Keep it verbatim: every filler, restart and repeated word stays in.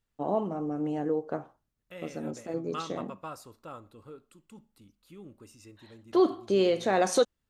Oh, mamma mia, Luca, cosa E mi vabbè, stai mamma, dicendo? papà soltanto, eh, tu- tutti, chiunque si sentiva in diritto di Tutti, cioè dire la società